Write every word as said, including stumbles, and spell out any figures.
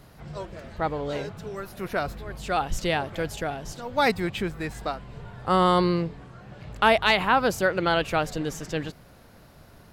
Okay. Probably. Uh, towards to trust. Towards trust, yeah, okay. towards trust. So why do you choose this spot? Um, I I have a certain amount of trust in the system. Just